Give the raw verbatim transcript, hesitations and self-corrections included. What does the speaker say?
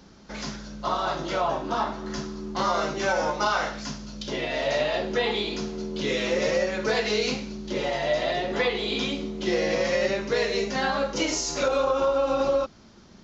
On your mark. On your marks. Get ready. Get ready. Get ready. Get ready. Now disco.